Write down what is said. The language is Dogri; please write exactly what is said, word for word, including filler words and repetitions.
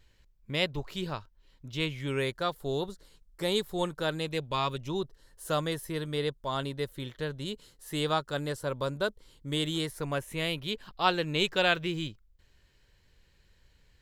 में दुखी हा जे यूरेका फोर्ब्स केईं फोन करने दे बावजूद समें सिर मेरे पानी दे फिल्टर दी सेवा कन्नै सरबंधत मेरियें समस्याएं गी हल नेईं करा 'रदी ही।